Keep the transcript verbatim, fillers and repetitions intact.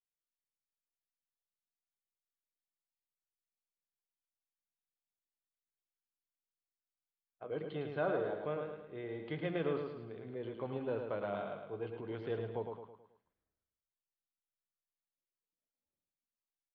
A ver, quién sabe, ¿a cuán- eh, ¿qué géneros me, me recomiendas para poder curiosear un poco?